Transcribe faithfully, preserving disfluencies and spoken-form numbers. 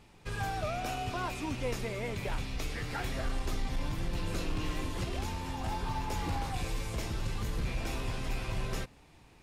¡Más huyes de ella! ¡Que caiga!